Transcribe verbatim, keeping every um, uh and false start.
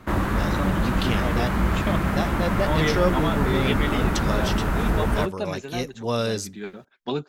You can't. That that that, that intro will remain untouched forever. Like it was